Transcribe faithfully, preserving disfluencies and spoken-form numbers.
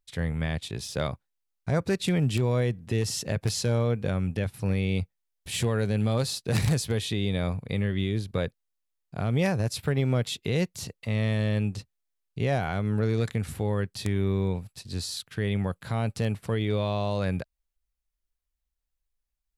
during matches. So I hope that you enjoyed this episode. Um, definitely shorter than most, especially, you know, interviews. But um, yeah, that's pretty much it. And yeah, I'm really looking forward to to just creating more content for you all. And